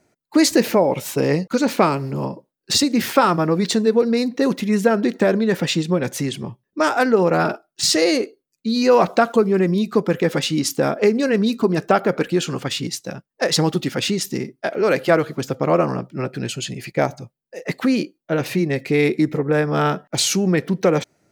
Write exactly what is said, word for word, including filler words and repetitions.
Queste forze cosa fanno? Si diffamano vicendevolmente utilizzando i termini fascismo e nazismo. Ma allora, se io attacco il mio nemico perché è fascista e il mio nemico mi attacca perché io sono fascista, eh, siamo tutti fascisti, eh, allora è chiaro che questa parola non ha, non ha più nessun significato. È qui alla fine che il problema assume tutta la